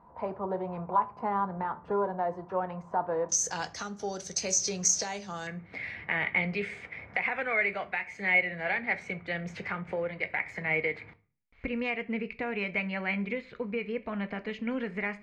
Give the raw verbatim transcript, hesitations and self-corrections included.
People living in Blacktown and Mount Druitt and those adjoining suburbs uh, come forward for testing, stay home, uh, and if they haven't already got vaccinated and they don't have symptoms, to come forward and get vaccinated. Премиерът на Виктория Даниел Ендрюс обяви по-нататъчно разрастване